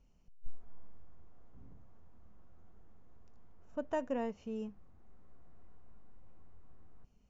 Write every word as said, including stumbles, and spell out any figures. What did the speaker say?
фотографии